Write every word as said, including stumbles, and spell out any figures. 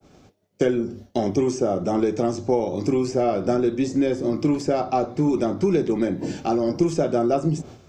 tel, on trouve ça dans les transports, on trouve ça dans le business, on trouve ça à tout, dans tous les domaines. Alors on trouve ça dans l'administration.